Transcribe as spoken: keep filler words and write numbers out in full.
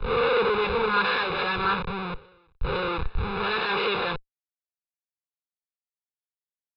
Tenía como más alta, más eh, una tarjeta.